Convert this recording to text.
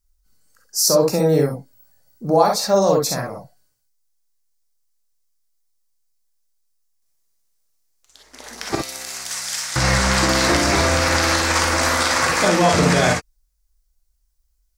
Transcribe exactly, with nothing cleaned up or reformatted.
So can you. Watch Hello Channel. And welcome back.